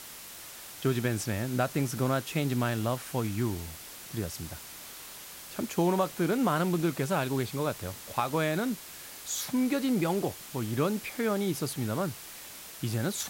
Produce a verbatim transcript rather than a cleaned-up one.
조지 벤슨의 Nothing's Gonna Change My Love For You 들이었습니다. 참 좋은 음악들은 많은 분들께서 알고 계신 것 같아요. 과거에는 숨겨진 명곡 뭐 이런 표현이 있었습니다만 이제는